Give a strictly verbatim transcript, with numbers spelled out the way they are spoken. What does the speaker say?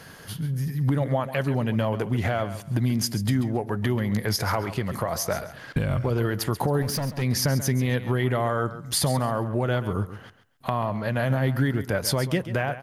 we don't want everyone to know that we have the means to do what we're doing as to how we came across that. Yeah. Whether it's recording something, sensing it, radar, sonar, whatever. Um, and, and I agreed with that. So I get that